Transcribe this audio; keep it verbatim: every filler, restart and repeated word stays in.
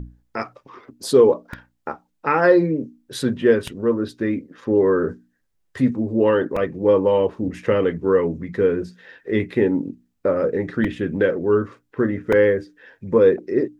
I, so I, I suggest real estate for people who aren't like well off, who's trying to grow, because it can uh, increase your net worth pretty fast. But it